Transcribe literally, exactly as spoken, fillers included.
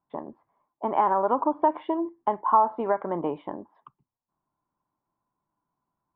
an analytical section, and policy recommendations.